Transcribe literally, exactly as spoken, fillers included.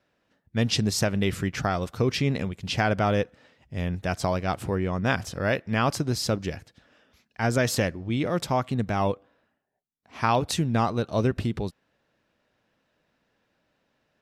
mention the seven-day free trial of coaching and we can chat about it. And that's all I got for you on that. All right. Now to the subject. As I said, we are talking about how to not let other people's